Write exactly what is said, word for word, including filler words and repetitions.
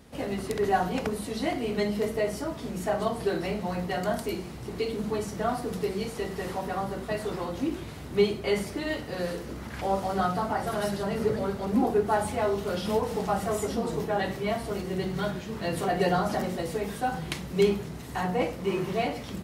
Monsieur Bélarbier, au sujet des manifestations qui s'amorcent demain, bon, évidemment, c'est peut-être une coïncidence que vous teniez cette conférence de presse aujourd'hui, mais est-ce que euh, on, on entend, par exemple, Mme Desjardins, on, on, nous, on veut passer à autre chose, pour passer à autre chose, il faut faire la lumière sur les événements, euh, sur la violence, la répression et tout ça, mais avec des grèves qui